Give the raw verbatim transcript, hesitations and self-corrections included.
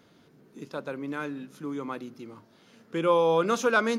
esta terminal fluvio-marítima. Pero no solamente